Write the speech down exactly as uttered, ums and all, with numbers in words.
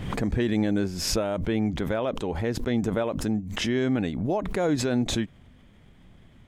competing and is uh, being developed or has been developed in Germany. What goes into